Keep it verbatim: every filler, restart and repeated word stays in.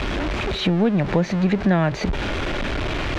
сегодня после девятнадцати